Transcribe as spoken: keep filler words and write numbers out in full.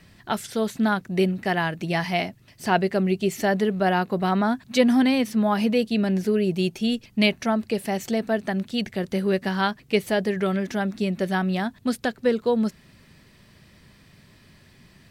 अफसोसनाक दिन करार दिया है। साबिक अमरीकी सदर बराक ओबामा, जिन्होंने इस मुआहिदे की मंजूरी दी थी, ने ट्रंप के फैसले पर तनकीद करते हुए कहा कि सदर डोनाल्ड ट्रंप की इंतजामिया मुस्तकबिल को